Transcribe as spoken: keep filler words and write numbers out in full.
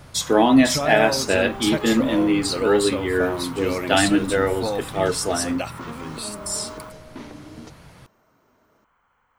Strongest asset, even in these early years, was Diamond Darrell's guitar playing.